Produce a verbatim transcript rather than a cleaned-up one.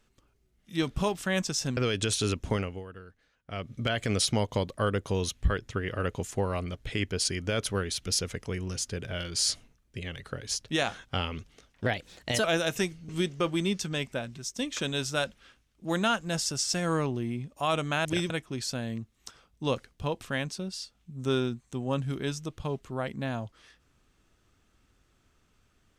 you know, Pope Francis and by the way, just as a point of order, uh, back in the Smalcald Articles, Part Three, Article Four on the papacy, that's where he's specifically listed as the Antichrist. Yeah. Um, right. And so I, I think, we, but we need to make that distinction: is that we're not necessarily automatically yeah. saying, look, Pope Francis, the the one who is the Pope right now,